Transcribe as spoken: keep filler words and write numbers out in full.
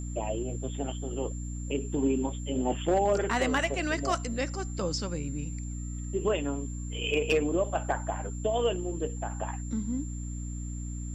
Y ahí entonces nosotros estuvimos en Oporto. Además de que no es, co- no es costoso, baby. Y bueno, eh, Europa está caro, todo el mundo está caro. Uh-huh.